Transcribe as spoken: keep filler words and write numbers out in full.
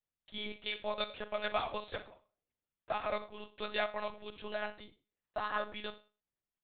କି କି ପଦକ୍ଷେପ ନେବା ଆବଶ୍ୟକ ତାହାର ଗୁରୁତ୍ୱ ଯେ ଆପଣ ବୁଝୁନାହାନ୍ତି ତାହା ବିରକ୍ତ